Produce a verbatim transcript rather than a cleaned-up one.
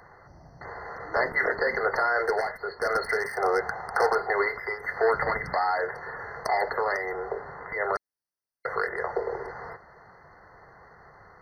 Thank you for taking the time to watch this demonstration of the Cobra's new H H four twenty-five all-terrain G M radio.